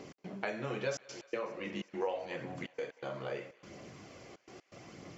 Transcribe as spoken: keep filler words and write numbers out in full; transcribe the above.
I don't know, it just felt really wrong and weird. I'm like,